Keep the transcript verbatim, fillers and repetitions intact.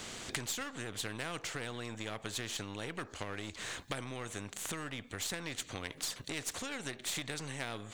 The Conservatives are now trailing the opposition Labour Party by more than thirty percentage points. It's clear that she doesn't have